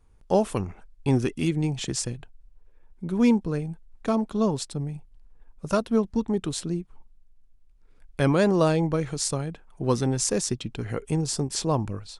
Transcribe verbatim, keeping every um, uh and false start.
Often in the evening she said, "Gwynplaine, come close to me. That will put me to sleep." A man lying by her side was a necessity to her innocent slumbers.